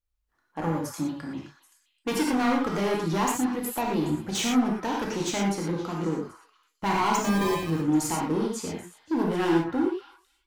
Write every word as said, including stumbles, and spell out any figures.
родственниками. Ведь эта наука дает ясное представление, почему мы так отличаемся друг от друга. По-разному реагируем на события и выбираем ту